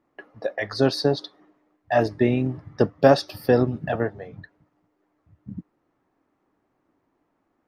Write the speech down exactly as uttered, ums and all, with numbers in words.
"The Exorcist" as being "the best film ever made".